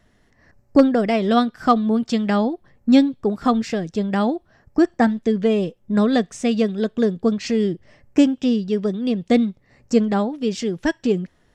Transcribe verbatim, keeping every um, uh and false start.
Quân đội Đài Loan không muốn chiến đấu, nhưng cũng không sợ chiến đấu, quyết tâm tự vệ, nỗ lực xây dựng lực lượng quân sự, kiên trì giữ vững niềm tin, chiến đấu vì sự phát triển